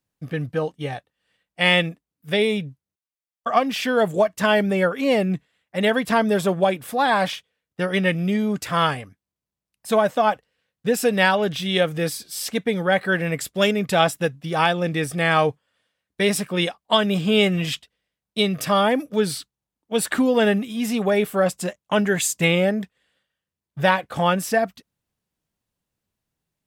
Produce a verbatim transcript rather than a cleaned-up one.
been built yet. And they are unsure of what time they are in. And every time there's a white flash, they're in a new time. So I thought this analogy of this skipping record and explaining to us that the island is now basically unhinged in time was was cool and an easy way for us to understand that concept.